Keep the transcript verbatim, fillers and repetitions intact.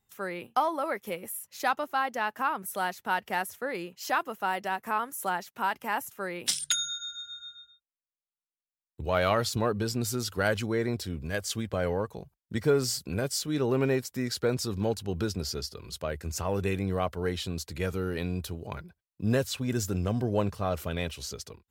free, all lowercase. Shopify.com slash podcast free. Shopify.com slash podcast free. Why are smart businesses graduating to NetSuite by Oracle? Because NetSuite eliminates the expense of multiple business systems by consolidating your operations together into one. NetSuite is the number one cloud financial system,